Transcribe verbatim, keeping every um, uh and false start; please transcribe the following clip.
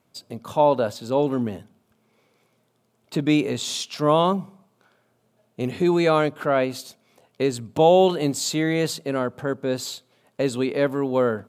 and called us as older men to be as strong in who we are in Christ, as bold and serious in our purpose as we ever were